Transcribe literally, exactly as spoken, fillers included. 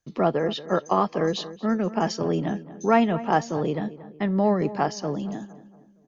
brothers are authors Erno Pasolini, Rino Pasolini, and Maury Pasolini.